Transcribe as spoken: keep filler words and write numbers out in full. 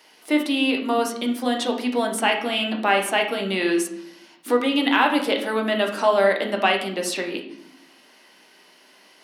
fifty most influential people in cycling by Cycling News for being an advocate for women of color in the bike industry.